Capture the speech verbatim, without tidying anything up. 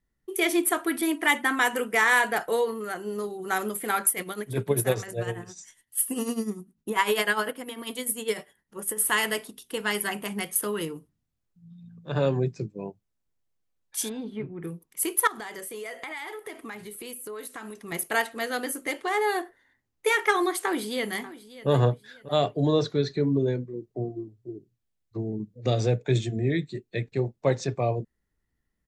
E a gente só podia entrar na madrugada ou na- no, na- no final de semana, que o Depois pix era das mais barato. dez. Sim. E aí era a hora que a minha mãe dizia: Você saia daqui que quem vai usar a internet sou eu. Ah, muito bom. Te juro. Sinto saudade, assim. Era, era um tempo mais difícil, hoje tá muito mais prático, mas ao mesmo tempo era. Tem aquela nostalgia, né? Aham. Ah, uma das coisas que eu me lembro com, com- do- das épocas de Mirk é que eu participava